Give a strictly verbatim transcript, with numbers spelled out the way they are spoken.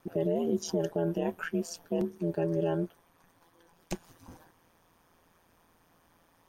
mbere y'ikinyarwanda ya Crispin Ngabirano.